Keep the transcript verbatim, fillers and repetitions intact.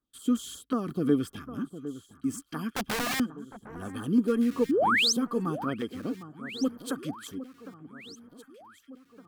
सुस्त अर्थव्यवस्थामा स्टार्टअपमा लगानी गरिएको पैसाको मात्रा देखेर म चकित छु।